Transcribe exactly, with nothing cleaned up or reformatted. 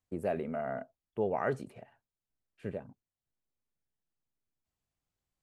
你在里面多玩几天，是这样。